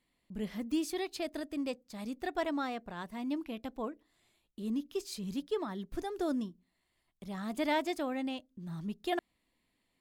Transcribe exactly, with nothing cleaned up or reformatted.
ബൃഹദീശ്വര ക്ഷേത്രത്തിന്റെ ചരിത്രപരമായ പ്രാധാന്യം കേട്ടപ്പോൾ എനിക്ക് ശരിക്കും അത്ഭുതം തോന്നി. രാജരാജ ചോഴനെ നമിക്കണം.